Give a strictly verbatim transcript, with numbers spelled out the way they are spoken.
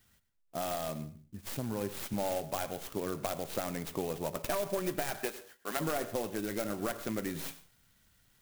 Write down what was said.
Um, some really small Bible school or Bible sounding school as well. But California Baptist, remember I told you they're going to wreck somebody's